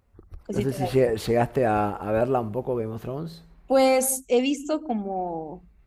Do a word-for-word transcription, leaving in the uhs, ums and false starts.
No sé Cosita si de- lle- llegaste a, a verla un poco, Game of Thrones. Pues he visto como,